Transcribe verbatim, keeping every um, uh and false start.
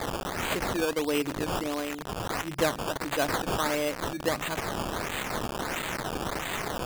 if you're the way that you're feeling. You don't have to justify it. You don't have to